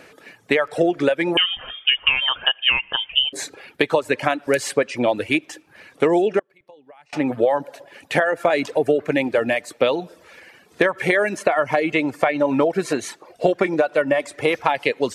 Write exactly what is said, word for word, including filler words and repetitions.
They are cold living because they can't risk switching on the heat. They're older people rationing warmth, terrified of opening their next bill. They're parents that are hiding final notices, hoping that their next pay packet will